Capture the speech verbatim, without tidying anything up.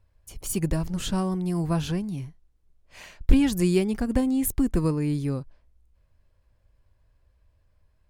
всегда внушала мне уважение. Прежде я никогда не испытывала ее.